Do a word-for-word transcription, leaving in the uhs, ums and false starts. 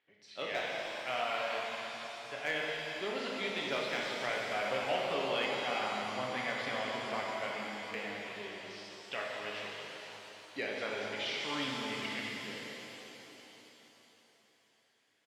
Okay. Yeah. Uh, I, there was a few things I was kind of surprised by, but also like um, one thing I've seen a lot of people talking about in the band is Dark Ritual. Yeah, that is extremely, extremely good.